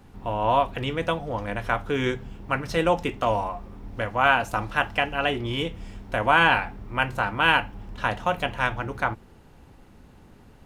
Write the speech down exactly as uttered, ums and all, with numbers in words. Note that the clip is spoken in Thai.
อ๋ออันนี้ไม่ต้องห่วงเลยนะครับคือมันไม่ใช่โรคติดต่อแบบว่าสัมผัสกันอะไรอย่างนี้แต่ว่ามันสามารถถ่ายทอดกันทางพันธุกรรม